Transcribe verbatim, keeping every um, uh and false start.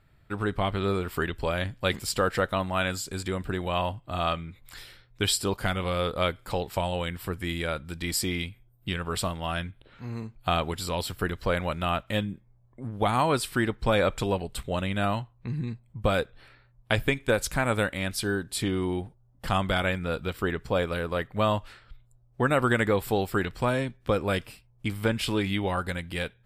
They're pretty popular. They're free to play. Like the Star Trek Online is, is doing pretty well. Um, there's still kind of a, a cult following for the uh, the D C Universe Online, mm-hmm. uh, which is also free to play and whatnot. And WoW is free to play up to level twenty now, mm-hmm. but I think that's kind of their answer to combating the, the free to play. They're like, well, we're never going to go full free to play, but like eventually you are going to get